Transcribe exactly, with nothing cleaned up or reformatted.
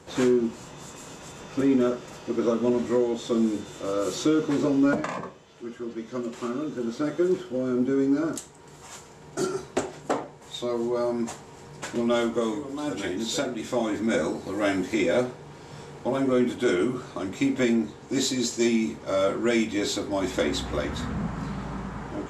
to clean up, because I want to draw some uh, circles on there, which will become apparent in a second why I'm doing that. So um, we'll now go, imagine seventy-five mil around here. What I'm going to do, I'm keeping, this is the uh, radius of my faceplate.